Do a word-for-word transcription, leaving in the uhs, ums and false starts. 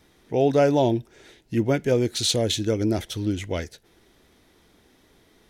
But all day long, you won't be able to exercise your dog enough to lose weight.